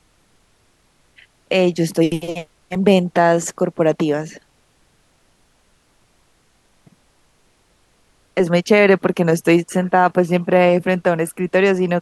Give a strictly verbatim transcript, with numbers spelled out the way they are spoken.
Eh, yo estoy en ventas corporativas. Es muy chévere porque no estoy sentada pues siempre frente a un escritorio, sino